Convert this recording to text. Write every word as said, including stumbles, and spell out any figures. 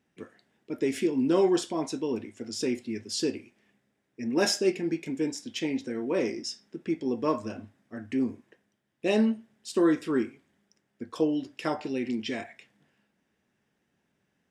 but they feel no responsibility for the safety of the city. Unless they can be convinced to change their ways, the people above them are doomed. Then, story three, the cold, calculating Jack.